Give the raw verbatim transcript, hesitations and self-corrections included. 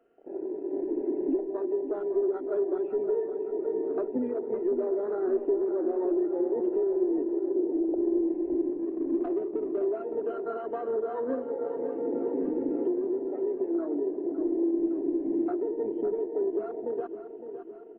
पाकिस्तान के इलाकाई बाशिंदे अपनी अपनी जुदागाना हैसियत का दावा लेकर उठ के रहेंगे। अगर तुम बंगाल में जाकर आबाद हो जाओगे तो हिंदुस्तानी कहलाओगे। अगर तुम सूरज पंजाब में जा